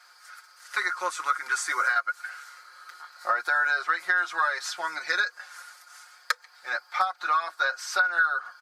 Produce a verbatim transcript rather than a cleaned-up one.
Take a closer look and just see what happened. All right, there it is. Right here is where I swung and hit it, and it popped it off that center